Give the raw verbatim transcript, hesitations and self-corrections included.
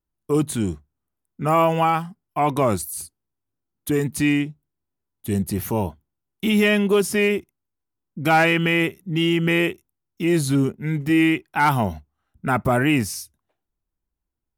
otu n'ọnwa Ọgọst twenty twenty-four. Ihe ngosi ga-eme n'ime izu ndị ahụ na Paris